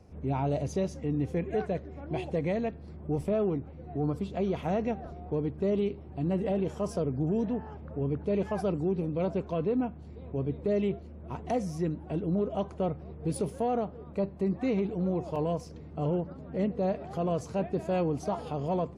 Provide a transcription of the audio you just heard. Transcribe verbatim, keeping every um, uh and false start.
يعني على اساس ان فرقتك محتاجه لك وفاول ومفيش اي حاجه، وبالتالي النادي الاهلي خسر جهوده، وبالتالي خسر جهوده في المباريات القادمه، وبالتالي أزم الامور اكتر بصفاره كانت تنتهي الامور خلاص. اهو انت خلاص خدت فاول صح غلط